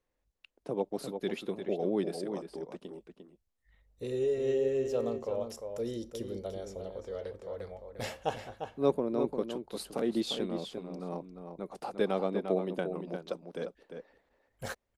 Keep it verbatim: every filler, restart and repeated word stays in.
タバコ吸ってる人の方が多いですよ、圧倒的に。えー、じゃあなんかちょっといい気分だね、そんなこと言われると俺も。だからなんかちょっとスタイリッシュな、そんな、なんか縦長の棒みたいなの持っちゃって。